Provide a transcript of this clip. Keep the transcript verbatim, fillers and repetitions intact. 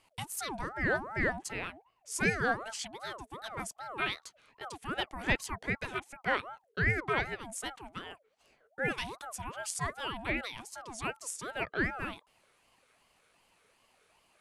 It seemed only a long time, so long that she began to think it must be night, and to feel that perhaps her papa had forgotten all about him and sent her there. Or that he considered her so very naughty as to deserve to stay there all night.